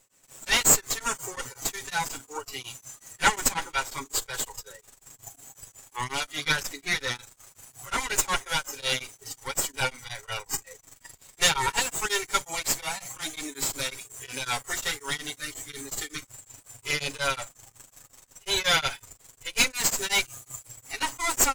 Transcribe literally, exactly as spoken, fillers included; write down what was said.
Today is September fourth of two thousand fourteen, and I want to talk about something special today. I don't know if you guys can hear that. What I want to talk about today is Western Diamondback rattlesnake. Now, I had a friend a couple weeks ago. I had a friend give me this snake, and uh, I appreciate Randy. Thanks for giving this to me. And uh, he uh, he gave me this snake, and I thought something